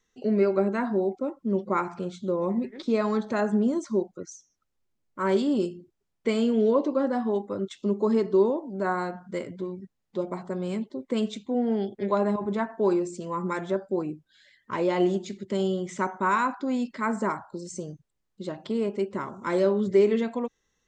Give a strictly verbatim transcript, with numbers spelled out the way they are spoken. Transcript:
o meu guarda-roupa no quarto que a gente dorme, Uhum. que é onde tá as minhas roupas. Aí tem um outro guarda-roupa, tipo, no corredor da, de- do, do apartamento, tem tipo um, um Uhum. guarda-roupa de apoio, assim, um armário de apoio. Aí ali, tipo, tem sapato e casacos, assim, jaqueta e tal. Aí os dele eu já coloquei.